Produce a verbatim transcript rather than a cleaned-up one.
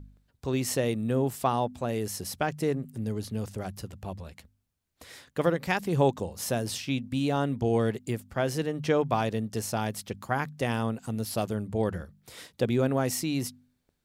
Police say no foul play is suspected and there was no threat to the public. Governor Kathy Hochul says she'd be on board if President Joe Biden decides to crack down on the southern border. W N Y C's